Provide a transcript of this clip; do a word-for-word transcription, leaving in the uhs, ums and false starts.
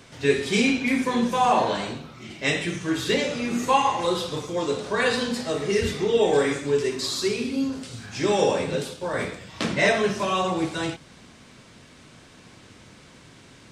to keep you from falling, and to present you faultless before the presence of His glory with exceeding joy. Let's pray. Heavenly Father, we thank you.